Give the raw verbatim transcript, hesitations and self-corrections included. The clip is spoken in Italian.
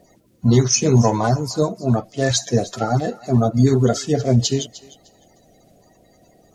Ne uscì un romanzo, una pièce teatrale e una biografia francese.